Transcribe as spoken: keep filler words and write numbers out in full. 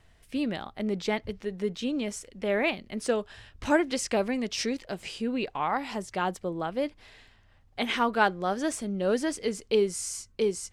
female and the gen the, the genius therein. And so part of discovering the truth of who we are as God's beloved and how God loves us and knows us is is is